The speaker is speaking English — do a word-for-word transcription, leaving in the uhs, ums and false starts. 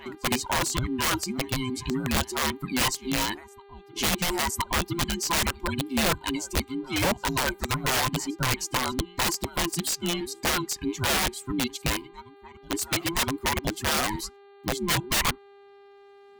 is also announcing the games in real time for E S P N. J J has the ultimate insider point of view and is taking you along for the ride as he breaks down the best defensive schemes, dunks, and drives from each game. And speaking of incredible drives, there's no better